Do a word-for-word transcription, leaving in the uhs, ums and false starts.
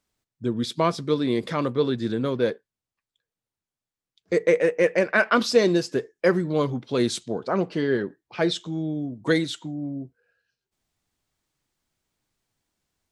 the responsibility and accountability to know that, and I'm saying this to everyone who plays sports. I don't care, high school, grade school.